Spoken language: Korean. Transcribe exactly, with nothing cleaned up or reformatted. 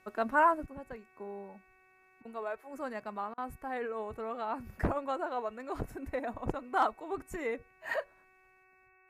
약간 파란색도 살짝 있고 뭔가 말풍선이 약간 만화 스타일로 들어간 그런 과자가 맞는 것 같은데요. 정답 꼬북칩.